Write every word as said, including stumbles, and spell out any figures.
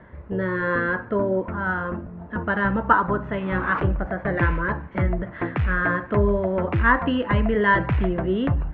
na to uh, para mapaabot sa inyo ang aking pasasalamat, and uh, to Ate Aimilad T V,